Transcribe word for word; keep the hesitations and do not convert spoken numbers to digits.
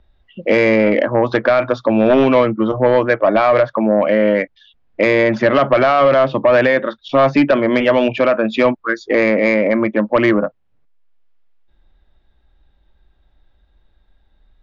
eh, juegos de cartas como uno, incluso juegos de palabras como eh, eh, encierra la palabra, sopa de letras, cosas así, también me llama mucho la atención pues eh, eh, en mi tiempo libre.